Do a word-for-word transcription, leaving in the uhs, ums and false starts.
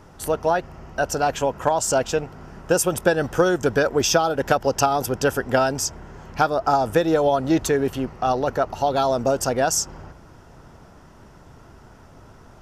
look like. That's an actual cross section. This one's been improved a bit. We shot it a couple of times with different guns. Have a, a video on YouTube if you uh, look up Hog Island Boats, I guess.